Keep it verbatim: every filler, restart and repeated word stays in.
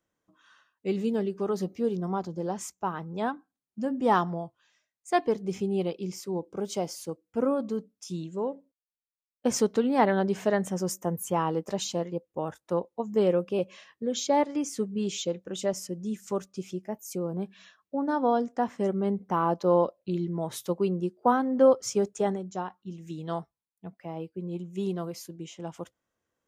è il vino liquoroso più rinomato della Spagna, dobbiamo saper definire il suo processo produttivo e sottolineare una differenza sostanziale tra sherry e porto, ovvero che lo sherry subisce il processo di fortificazione una volta fermentato il mosto, quindi quando si ottiene già il vino, ok? Quindi il vino che subisce la fortificazione.